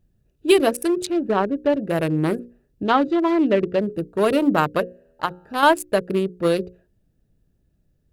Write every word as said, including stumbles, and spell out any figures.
یہِ رسم چھےٚ زِیٛادٕ تر گَرن منٛز نوجوان لڑکن تہٕ کورٮ۪ن باپتھ اکھ خاص تقریٖب پٲٹھۍ۔